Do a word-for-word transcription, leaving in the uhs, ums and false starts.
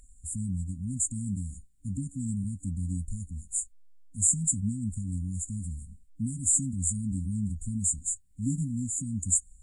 Finally, that one standout, a decorated record by the Apocalypse. A sense of melancholy washed over him. Not a single zombie roamed the premises, leaving Lee Feng to